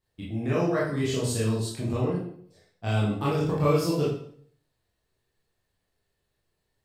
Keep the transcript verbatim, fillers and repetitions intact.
no recreational sales component. Um, under the proposal, the